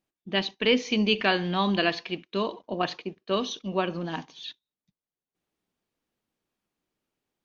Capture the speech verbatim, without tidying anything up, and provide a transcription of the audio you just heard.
Després s'indica el nom de l'escriptor o escriptors guardonats.